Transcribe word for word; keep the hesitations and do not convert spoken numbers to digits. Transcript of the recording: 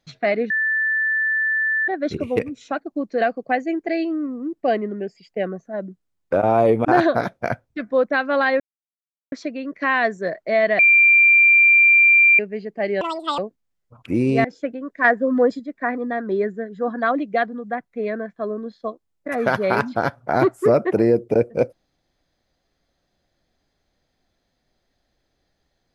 férias. Primeira vez que eu vou, um choque cultural que eu quase entrei em, em pane no meu sistema, sabe? Ai, Não, mas... tipo, eu tava lá, eu cheguei em casa, era eu vegetariano. E aí cheguei em casa, um monte de carne na mesa, jornal ligado no Datena, falando só tragédia. Só treta.